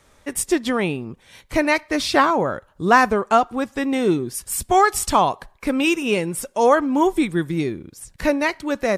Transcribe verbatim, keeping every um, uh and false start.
It's to dream. Connect the shower, lather up with the news, sports talk, comedians, or movie reviews. Connect with that